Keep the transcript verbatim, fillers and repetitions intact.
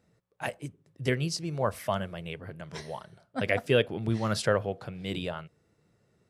I, it, there needs to be more fun in my neighborhood, number one. Like, I feel like when we want to start a whole committee on